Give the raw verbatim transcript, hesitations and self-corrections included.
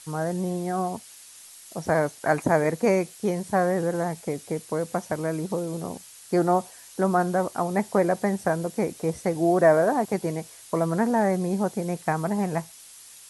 Mamá del niño, o sea, al saber que quién sabe, ¿verdad?, qué qué puede pasarle al hijo de uno, que uno lo manda a una escuela pensando que que es segura, ¿verdad?, que tiene por lo menos la de mi hijo tiene cámaras en las